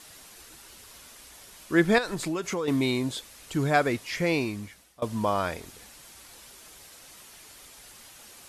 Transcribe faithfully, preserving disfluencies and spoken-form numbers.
Repentance literally means to have a change of mind.